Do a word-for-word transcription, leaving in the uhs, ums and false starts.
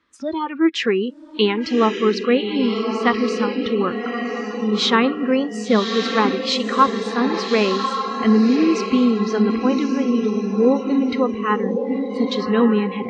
slid out of her tree, and, to Laufer's great relief, set herself to work. When the shining green silk was ready, she caught the sun's rays and the moon's beams on the point of her needle and wove them into a pattern such as no man had